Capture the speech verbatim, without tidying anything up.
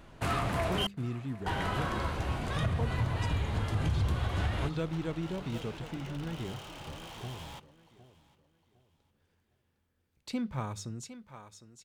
Community Radio Network and podcast on w w w dot diffusion radio dot com. Tim Parsons, Tim Parsons.